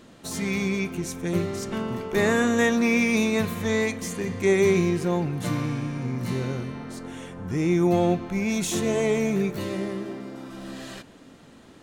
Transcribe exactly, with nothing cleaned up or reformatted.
Seek his face, will bend the knee and fix the gaze on Jesus. They won't be shaken.